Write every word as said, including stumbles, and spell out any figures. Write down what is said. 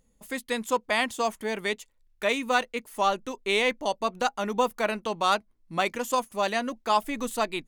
office ਤਿੰਨ ਸੌ ਪੈਂਹਠ ਸਾਫਟਵੇਅਰ ਵਿੱਚ ਕਈ ਵਾਰ ਇੱਕ ਫਾਲਤੂ ਏ ਆਈ ਪੌਪਅਪ ਦਾ ਅਨੁਭਵ ਕਰਨ ਤੋਂ ਬਾਅਦ ਮਾਈਕ੍ਰੋਸਾਫਟ ਵਾਲਿਆਂ ਨੂੰ ਕਾਫ਼ੀ ਗੁੱਸਾ ਕੀਤਾ